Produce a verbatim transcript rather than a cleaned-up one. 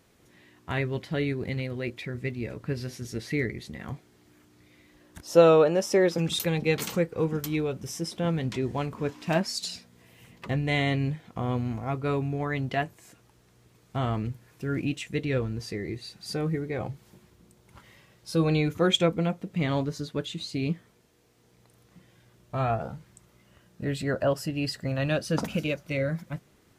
I will tell you in a later video, because this is a series now. So, in this series, I'm just going to give a quick overview of the system and do one quick test. And then, um, I'll go more in depth, um, through each video in the series. So, here we go. So, when you first open up the panel, this is what you see. Uh, there's your L C D screen. I know it says Kitty up there. I